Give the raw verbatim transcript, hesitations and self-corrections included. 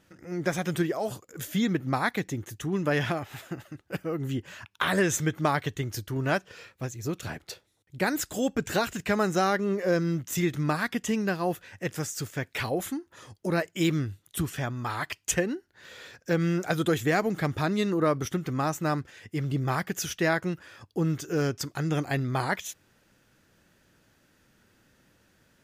Das hat natürlich auch viel mit Marketing zu tun, weil ja irgendwie alles mit Marketing zu tun hat, was ihr so treibt. Ganz grob betrachtet kann man sagen, ähm, zielt Marketing darauf, etwas zu verkaufen oder eben zu vermarkten. Ähm, also durch Werbung, Kampagnen oder bestimmte Maßnahmen eben die Marke zu stärken und äh, zum anderen einen Markt